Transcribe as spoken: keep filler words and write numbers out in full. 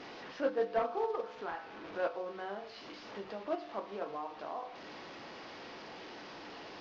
So the doggo looks like the owner, the doggo is probably a wild dog.